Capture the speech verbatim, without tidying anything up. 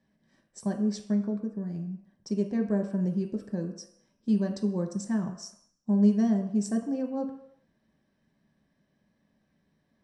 Slightly sprinkled with rain, to get their bread from the heap of coats, he went towards his house. Only then he suddenly awoke.